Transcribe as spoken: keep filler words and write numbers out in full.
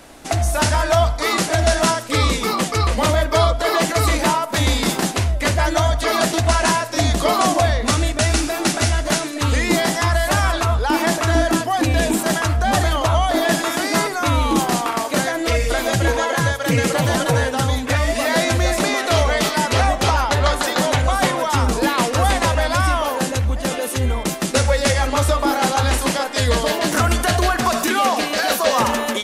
Sácalo y préndelo aquí. Mueve el bote de Crazy Happy, que esta noche yo estoy para ti. ¿Cómo fue? Mami, ven, ven, pégate a mí. Y en Arenal, la gente del puente del cementerio. Oye, divino. Prende, prende, prende, prende, prende, prende, prende. Y ahí mismito, en la ropa, los chicos paigua, la buena pelado. Después llega Hermoso para darle su castigo.